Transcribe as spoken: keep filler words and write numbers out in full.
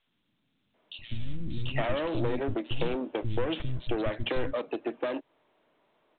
Carroll later became the first director of the Defense